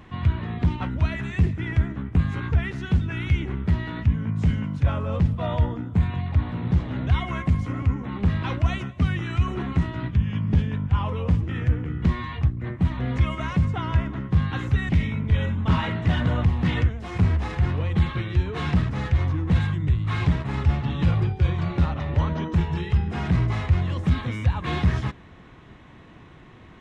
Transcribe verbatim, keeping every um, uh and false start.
I've waited here so patiently for you to telephone. Now it's true, I wait for you to lead me out of here. Till that time, I'm sitting in my den of fears, waiting for you to rescue me. Be everything that I want you to be. You'll see the savage.